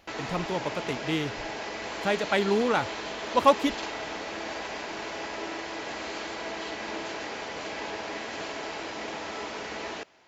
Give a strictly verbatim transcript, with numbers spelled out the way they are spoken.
เป็นทำตัวปกติดีใครจะไปรู้ล่ะว่าเขาคิด